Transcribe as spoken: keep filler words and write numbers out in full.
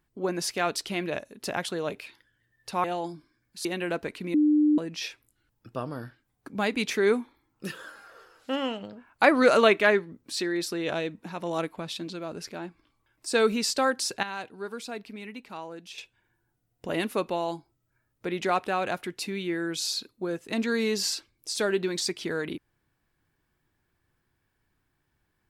when the scouts came to, to actually like talk, he ended up at community college. Bummer. Might be true. I really like, I seriously, I have a lot of questions about this guy. So he starts at Riverside Community College playing football, but he dropped out after two years with injuries, started doing security.